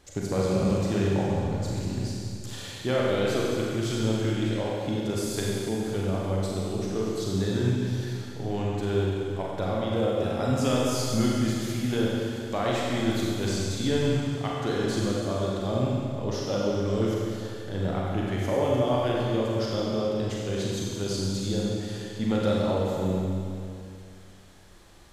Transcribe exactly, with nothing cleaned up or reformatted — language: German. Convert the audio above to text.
Beispielsweise für andere Tiere auch noch ganz wichtig ist. Ja, da ist auf der Flüsse natürlich auch hier das Zentrum für nachwachsende Rohstoffe zu nennen. Und äh, auch da wieder der Ansatz, möglichst viele Beispiele zu präsentieren. Aktuell sind wir gerade dran, Ausschreibung läuft, eine Agri-P V-Anlage hier auf dem Standort entsprechend zu präsentieren, die man dann auch von